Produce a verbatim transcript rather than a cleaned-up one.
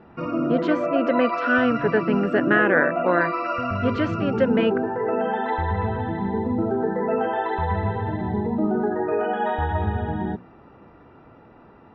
You just need to make time for the things that matter, or you just need to make